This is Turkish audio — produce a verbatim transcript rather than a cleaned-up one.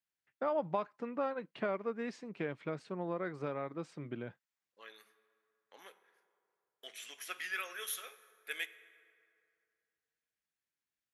Ya, ama baktığında, hani, kârda değilsin ki enflasyon olarak zarardasın bile. Aynen. Ama otuz dokuza bir lira alıyorsa demek